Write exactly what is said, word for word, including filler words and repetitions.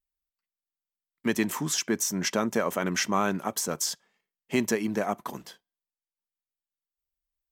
Mit den Fußspitzen stand er auf einem schmalen Absatz, hinter ihm der Abgrund.